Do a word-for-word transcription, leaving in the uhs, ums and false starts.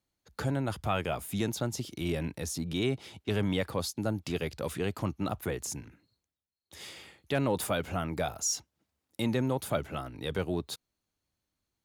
können nach Paragraph vierundzwanzig e N S I G ihre Mehrkosten dann direkt auf ihre Kunden abwälzen. Der Notfallplan Gas. In dem Notfallplan, er beruht